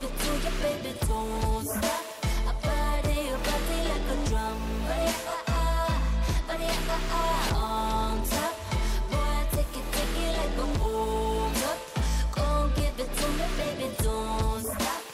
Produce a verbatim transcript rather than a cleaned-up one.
Baby, don't stop. I party your body like a drum. Body ah ah, body ah ah, on top. Boy, I take it, take it like a boom up. Gon' give it to me, baby, don't stop.